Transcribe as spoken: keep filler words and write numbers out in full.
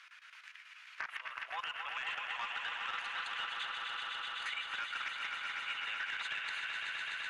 more than